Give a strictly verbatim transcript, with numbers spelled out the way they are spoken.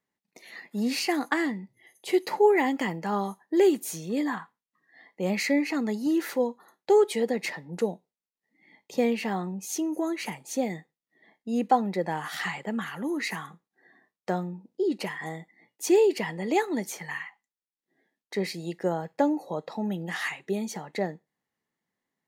一上岸，却突然感到累极了，连身上的衣服都觉得沉重。天上星光闪现，依傍着的海的马路上，灯一盏接一盏地亮了起来。这是一个灯火通明的海边小镇。